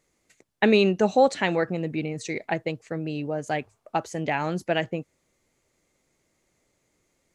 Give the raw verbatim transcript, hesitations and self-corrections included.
I mean, the whole time working in the beauty industry, I think for me was like ups and downs, but I think